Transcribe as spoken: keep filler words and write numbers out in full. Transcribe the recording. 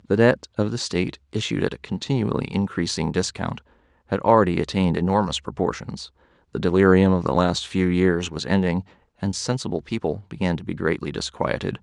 The debt of the state, issued at a continually increasing discount, had already attained enormous proportions. The delirium of the last few years was ending, and sensible people began to be greatly disquieted.